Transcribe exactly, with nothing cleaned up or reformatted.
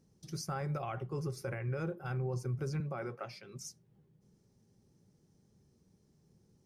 to sign the Articles of Surrender and was imprisoned by the Prussians.